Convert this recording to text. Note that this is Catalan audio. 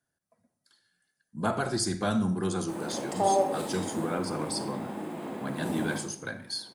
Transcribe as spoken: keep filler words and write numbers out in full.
Va participar en nombroses ocasions als Jocs Florals de Barcelona, guanyant diversos premis.